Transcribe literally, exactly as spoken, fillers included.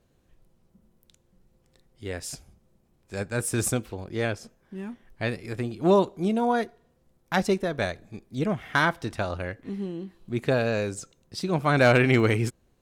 Yes. That That's as simple. Yes. Yeah. I, I think, well, you know what? I take that back. You don't have to tell her mm-hmm. because she's going to find out anyways.